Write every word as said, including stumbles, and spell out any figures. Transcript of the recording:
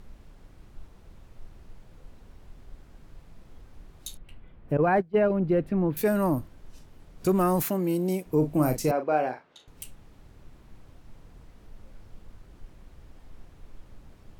Ẹ̀wà jẹ́ oúnjẹ tí mo fẹ́ràn tó máa ń fún mi ní okun àti agbára.